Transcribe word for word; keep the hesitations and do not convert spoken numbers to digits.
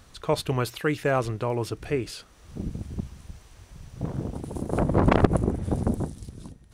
It's cost almost three thousand dollars a piece.